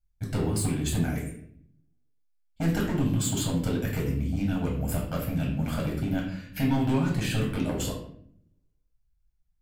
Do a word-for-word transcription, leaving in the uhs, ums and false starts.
التواصل الاجتماعي ينتقد النص صمت الأكاديميين والمثقفين المنخرطين في موضوعات الشرق الأوسط